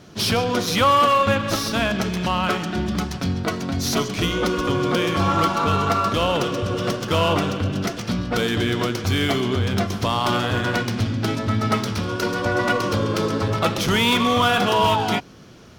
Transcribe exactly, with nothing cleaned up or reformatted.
Show us your lips and mine, so keep the miracle going, going, baby, we're doing fine. A dream went walking.